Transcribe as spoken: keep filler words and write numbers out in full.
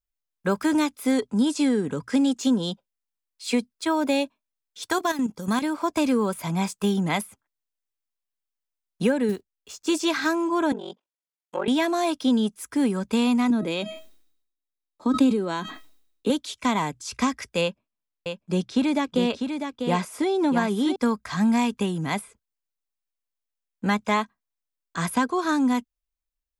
ろくがつにじゅうろくにちに出張で一晩泊まるホテルを探しています。夜しちじはんごろに守山駅に着く予定なので、ホテルは駅から近くてできるだけ安いのがいいと考えています。また、朝ごはんが